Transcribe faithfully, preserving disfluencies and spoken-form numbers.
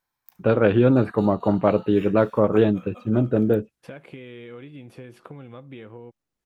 de regiones como a compartir la corriente, ¿sí me entendés? O sea que Origins es como el más viejo